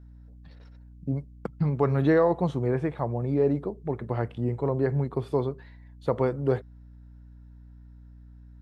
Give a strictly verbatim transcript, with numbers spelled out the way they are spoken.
Y pues no he llegado a consumir ese jamón ibérico porque pues aquí en Colombia es muy costoso. O sea, pues lo